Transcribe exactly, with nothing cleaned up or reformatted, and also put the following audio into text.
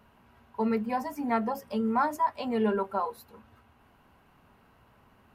Cometió asesinatos en masa en el Holocausto.